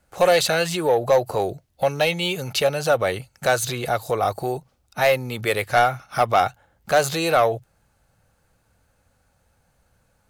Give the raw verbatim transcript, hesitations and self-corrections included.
फरायसा जिउआव गावखौ अननायनि ओंथियानो जाबाय गाज्रि आखल-आखु, आयेननि बेरेखा हाबा, गाज्रि राव